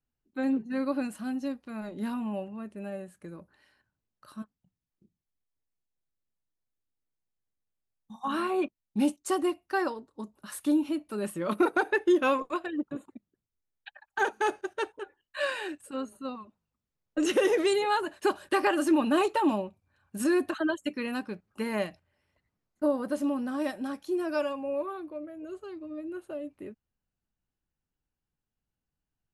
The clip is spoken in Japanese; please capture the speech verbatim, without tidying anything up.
分、じゅうごふん、さんじゅっぷん、いや、もう覚えてないですけど、か、怖い。めっちゃでっかいお、お、スキンヘッドですよ。やばいです。そうそう。ビビります。そう、だから私もう泣いたもん。ずーっと話してくれなくって。そう、私もうなや泣きながらもう、あ、ごめんなさい、ごめんなさいって言って